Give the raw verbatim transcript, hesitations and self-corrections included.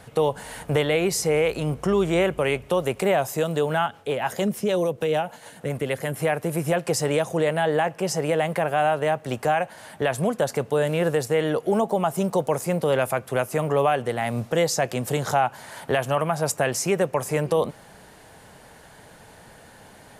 de ley se incluye el proyecto de creación de una eh, agencia europea de inteligencia artificial que sería, Juliana, la que sería la encargada de aplicar las multas que pueden ir desde el uno coma cinco por ciento de la facturación global de la empresa que infrinja las normas hasta el siete por ciento.